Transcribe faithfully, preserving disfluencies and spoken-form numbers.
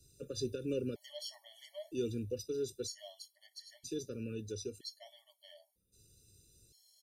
capacitat normativa i els impostos especials per exigències d'harmonització fiscal europea.